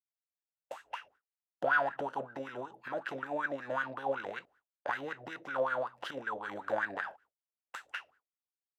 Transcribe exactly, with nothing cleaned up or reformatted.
Pao tuko odilo ma kilwongo ni Nwambole aye dit loyo ci lobo Uganda.